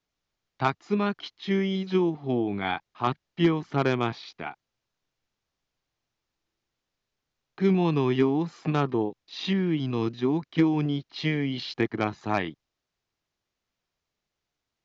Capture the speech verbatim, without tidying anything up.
竜巻注意情報が発表されました。雲の様子など周囲の状況に注意してください。